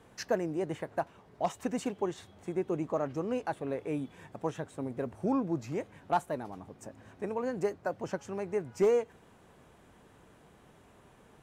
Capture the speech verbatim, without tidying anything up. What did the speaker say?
উস্কানি দিয়ে দেশে একটা অস্থিতিশীল পরিস্থিতি তৈরি করার জন্যই আসলে এই পোশাক শ্রমিকদের ভুল বুঝিয়ে রাস্তায় নামানো হচ্ছে। তিনি বলেছেন যে পোশাক শ্রমিকদের যে